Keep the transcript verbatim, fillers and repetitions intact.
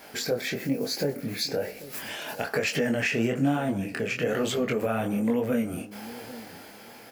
Dostat všechny ostatní vztahy a každé naše jednání, každé rozhodování, mluvení